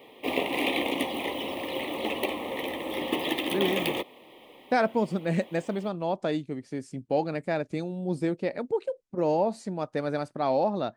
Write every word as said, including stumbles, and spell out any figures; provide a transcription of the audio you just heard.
Beleza. Cara, pronto, né, nessa mesma nota aí que eu vi que você se empolga, né, cara, tem um museu que é, é um pouquinho próximo até, mas é mais pra orla,